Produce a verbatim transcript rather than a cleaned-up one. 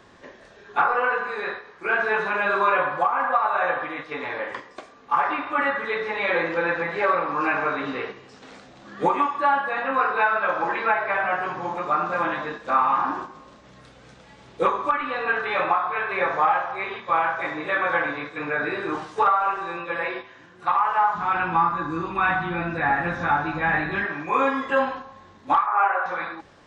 அவர்களுக்கு புரட்சியர் சொன்னது போல வாழ்வாதார பிரச்சனைகள், அடிப்படை பிரச்சனைகள் என்பதை பற்றி அவர் உணர்வதில்லை. ஒழுத்தான் தன்னும் ஒரு ஒளிவாய்க்கால் மட்டும் போட்டு வந்தவனுக்கு தான் எப்படி எங்களுடைய மக்களுடைய வாழ்க்கை வாழ்க்கை நிலைமைகள் இருக்கின்றது, எவ்வாறு எங்களை காலாகாலமாக விருமாற்றி வந்த அரசு அதிகாரிகள் மீண்டும் மாகாண சபை